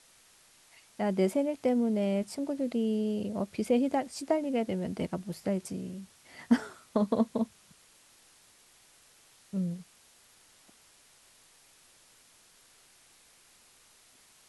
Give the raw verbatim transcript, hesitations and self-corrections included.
야, 내 생일 때문에 친구들이 어, 빚에 휘달, 시달리게 되면 내가 못 살지. 음.